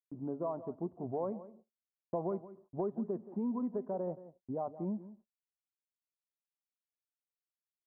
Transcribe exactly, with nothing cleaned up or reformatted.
Și Dumnezeu a început cu voi? Sau voi, voi sunteți singurii pe care i-a atins?